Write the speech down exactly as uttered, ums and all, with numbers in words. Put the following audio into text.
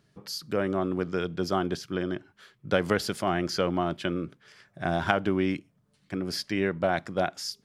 What's going on with the design discipline, diversifying so much, and uh, how do we kind of steer back that